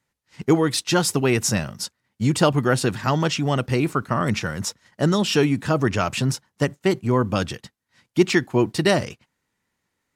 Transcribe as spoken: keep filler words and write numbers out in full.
It works just the way it sounds. You tell Progressive how much you want to pay for car insurance, and they'll show you coverage options that fit your budget. Get your quote today